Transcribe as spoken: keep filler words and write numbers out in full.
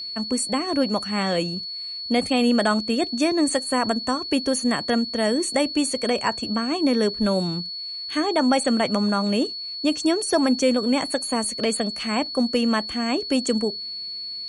ងពិស្ដារួចមកហើយនៅថ្ងៃនេះម្ដងទៀតយើងនឹងសិក្សាបន្តពីទស្សនៈត្រឹមត្រូវស្ដីពីសេចក្តីអធិប្បាយនៅលើភ្នំហើយដើម្បីសម្រេចបំណងនេះយើងខ្ញុំសូមអញ្ជើញលោកអ្នកសិក្សាសេចក្តីសង្ខេបគម្ពីរម៉ាថាយពីជំពូក